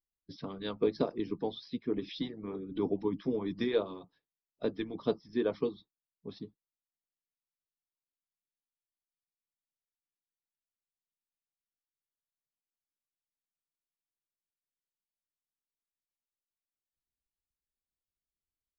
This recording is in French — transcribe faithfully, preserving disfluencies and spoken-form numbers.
C'est un lien un peu avec ça. Et je pense aussi que les films de robots et tout ont aidé à, à démocratiser la chose aussi.